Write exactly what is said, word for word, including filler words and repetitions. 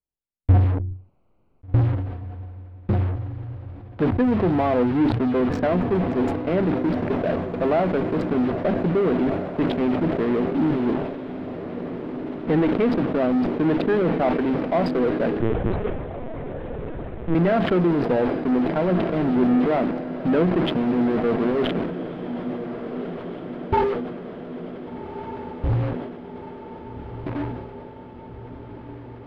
The physical model used for both sound synthesis and acoustic effects allows our system the flexibility to change materials easily. In the case of drums, the material properties also affect the acoustic. We now show the results for metallic and wooden drums. Note the change in reverberation.